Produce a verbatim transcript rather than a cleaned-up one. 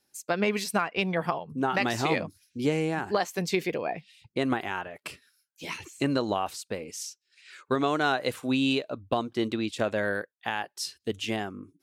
but maybe just not in your home. Not in my home. You. Yeah, yeah. Less than two feet away. In my attic. Yes. In the loft space. Ramona, if we bumped into each other at the gym,